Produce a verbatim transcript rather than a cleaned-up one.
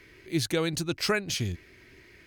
is go into the trenches.